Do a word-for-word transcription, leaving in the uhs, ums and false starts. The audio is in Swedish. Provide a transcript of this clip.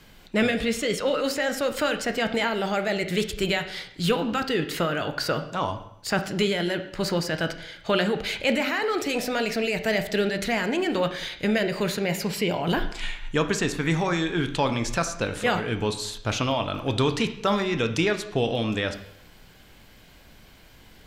Nej men precis, och, och sen så förutsätter jag att ni alla har väldigt viktiga jobb att utföra också. Ja. Så att det gäller på så sätt att hålla ihop. Är det här någonting som man liksom letar efter under träningen då? Människor som är sociala? Ja precis, för vi har ju uttagningstester för ja. ubåtspersonalen. Och då tittar vi ju då dels på om det